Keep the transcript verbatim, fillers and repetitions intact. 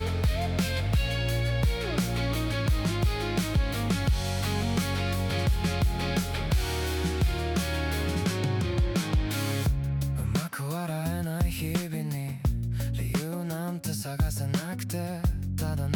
探さなくてただ